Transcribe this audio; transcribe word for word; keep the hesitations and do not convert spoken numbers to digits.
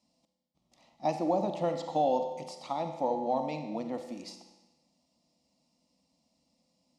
As the weather turns cold, it's time for a warming winter feast.